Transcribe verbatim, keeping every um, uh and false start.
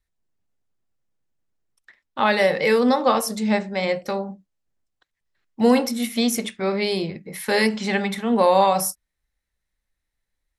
Olha, eu não gosto de heavy metal. Muito difícil, tipo, eu ouvir funk, geralmente eu não gosto.